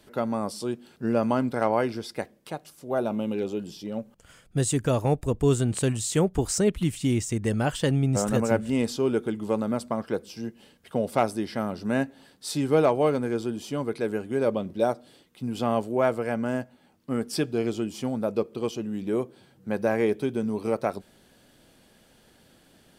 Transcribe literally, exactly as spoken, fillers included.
commencer le même travail jusqu'à quatre fois la même résolution. M. Caron propose une solution pour simplifier ces démarches administratives. On aimerait bien ça, là, que le gouvernement se penche là-dessus puis qu'on fasse des changements. S'ils veulent avoir une résolution avec la virgule à la bonne place, qui nous envoie vraiment un type de résolution, on adoptera celui-là, mais d'arrêter de nous retarder.